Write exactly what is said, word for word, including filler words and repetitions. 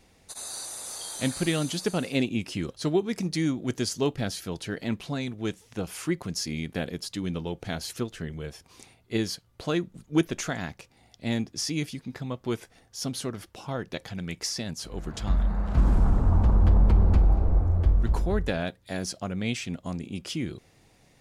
and putting on just about any E Q. So what we can do with this low-pass filter and playing with the frequency that it's doing the low-pass filtering with is play with the track and see if you can come up with some sort of part that kind of makes sense over time. Record that as automation on the E Q.